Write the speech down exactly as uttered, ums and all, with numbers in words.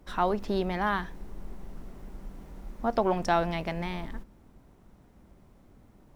เขาอีกทีไหมล่ะว่าตกลงจะเอายังไงกันแน่